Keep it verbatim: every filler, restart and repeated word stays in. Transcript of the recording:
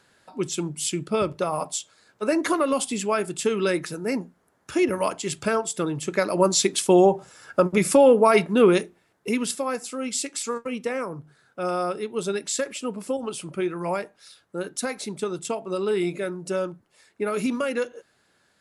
with some superb darts, and then kind of lost his way for two legs, and then Peter Wright just pounced on him, took out a one six four, and before Wade knew it, he was five three, six three down. Uh, it was an exceptional performance from Peter Wright that takes him to the top of the league, and um, you know, he made a